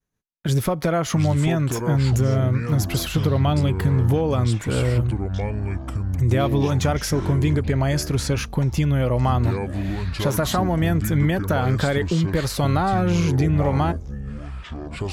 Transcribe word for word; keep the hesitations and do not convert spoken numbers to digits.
Și de fapt era și un moment în, spre sfârșitul romanului când Voland, diavolul încearcă să-l convingă pe maestru să-și continue romanul. Și asta așa un moment meta în care un personaj din roman